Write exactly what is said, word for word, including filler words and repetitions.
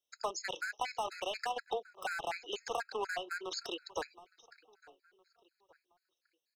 conservata greca e bulgara, literatura e manoscritto.